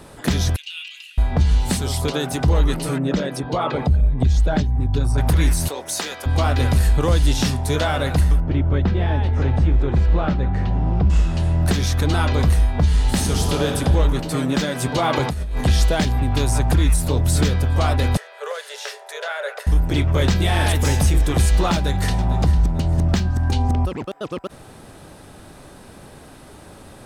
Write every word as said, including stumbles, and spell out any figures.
Крыша. Все, что ради Бога, то не ради бабок. Гештальт не до закрыть, столб света падок. Родич, ты рарок, приподнять, пройти вдоль складок. Крышка на бок. Все, что ради Бога, то не ради бабок. Гештальт не до закрыть, столб света падок. Родич, ты рарок, приподнять, пройти вдоль складок.